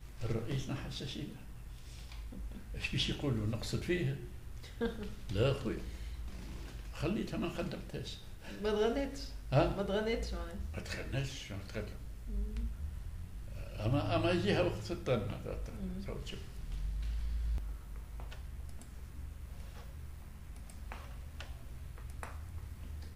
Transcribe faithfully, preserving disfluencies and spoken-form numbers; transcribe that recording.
رئيسنا حساسية. ايش بيش يقولوا نقصد فيها؟ لا اخوي خليتها ما قدمتهاش. ما تغنيتش؟ ها؟ ما تغنيتش معايا؟ ما تغنيتش شنو تغني؟ اما اما يجيها وقت الطن هذا تشوف.